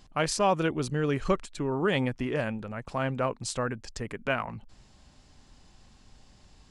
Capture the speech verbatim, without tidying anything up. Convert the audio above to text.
I saw that it was merely hooked to a ring at the end, and I climbed out and started to take it down.